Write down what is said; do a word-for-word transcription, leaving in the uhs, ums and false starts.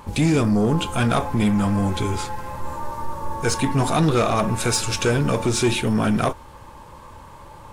dieser Mond ein abnehmender Mond ist. Es gibt noch andere Arten festzustellen, ob es sich um einen ab